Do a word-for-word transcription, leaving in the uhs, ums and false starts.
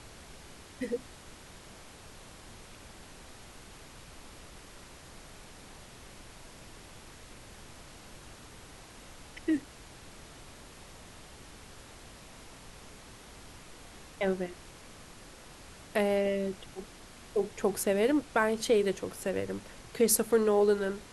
Evet. Ee, çok, çok çok severim. Ben şeyi de çok severim. Christopher Nolan'ın